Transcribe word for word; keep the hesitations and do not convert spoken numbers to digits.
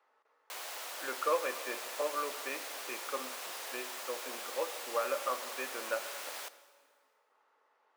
Le corps était enveloppé et comme ficelé dans une grosse toile imbibée de nafre.